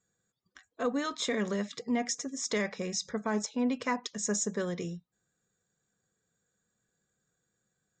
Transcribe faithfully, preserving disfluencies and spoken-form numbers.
A wheelchair lift next to the staircase provides handicapped accessibility.